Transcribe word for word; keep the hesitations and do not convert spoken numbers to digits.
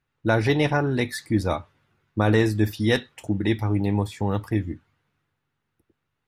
La générale l'excusa, malaise de fillette troublé par une émotion imprévue.